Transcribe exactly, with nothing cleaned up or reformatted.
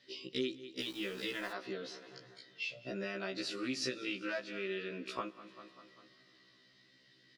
eight eight years, eight and a half years. And then I just recently graduated in twenty